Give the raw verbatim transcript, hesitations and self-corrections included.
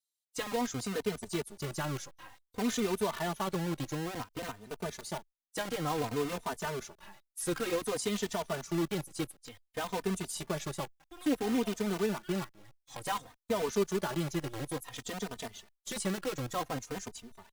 将光属性的电子界组件加入手牌，同时游作还要发动陆地中威马编码员的怪兽效果，将电脑网络优化加入手牌。此刻游作先是召唤出入电子界组件，然后根据其怪兽效果复活陆地中的威马编码员。好家伙，要我说主打链接的游作才是真正的战神，之前的各种召唤纯属情怀。